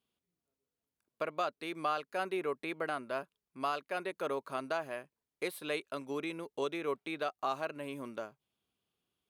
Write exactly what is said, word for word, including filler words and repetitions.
ਪ੍ਰਭਾਤੀ ਮਾਲਕਾਂ ਦੀ ਰੋਟੀ ਬਣਾਂਦਾ, ਮਾਲਕਾਂ ਦੇ ਘਰੋਂ ਖਾਂਦਾ ਹੈ, ਇਸ ਲਈ ਅੰਗੂਰੀ ਨੂੰ ਉਹਦੀ ਰੋਟੀ ਦਾ ਆਹਰ ਨਹੀਂ ਹੁੰਦਾ.